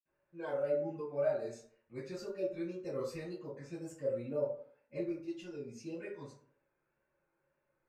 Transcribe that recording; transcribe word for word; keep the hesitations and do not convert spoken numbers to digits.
narra Raimundo Morales, rechazó que el tren interoceánico que se descarriló el veintiocho de diciembre con